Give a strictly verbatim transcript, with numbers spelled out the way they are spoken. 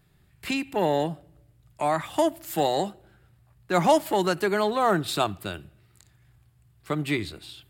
people are hopeful. They're hopeful that they're going to learn something from Jesus.